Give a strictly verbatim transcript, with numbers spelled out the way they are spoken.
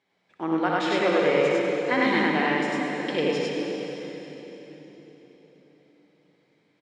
On luxury holidays and handbags, Kate.